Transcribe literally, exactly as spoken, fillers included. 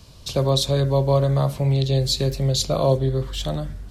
لباسهای با بار مفهومی جنسیتی مثل آبی بپوشانم